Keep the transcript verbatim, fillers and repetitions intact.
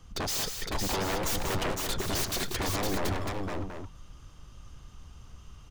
Das Konkurrenzprodukt ist der Rambam.